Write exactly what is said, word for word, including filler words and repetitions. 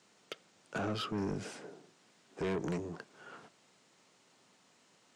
As with the opening